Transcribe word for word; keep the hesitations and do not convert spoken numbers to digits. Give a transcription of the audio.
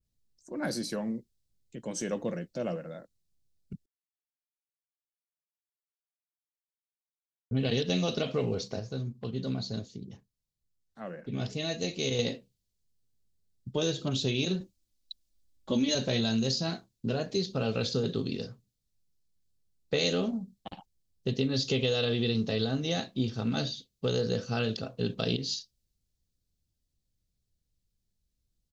Fue una decisión que considero correcta, la verdad. Mira, yo tengo otra propuesta, esta es un poquito más sencilla. A ver, Imagínate que puedes conseguir comida tailandesa gratis para el resto de tu vida, pero te tienes que quedar a vivir en Tailandia y jamás puedes dejar el, ca- el país.